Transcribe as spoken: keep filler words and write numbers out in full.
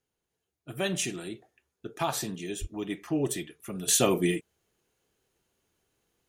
Eventually, the passengers were deported from the Soviet Union.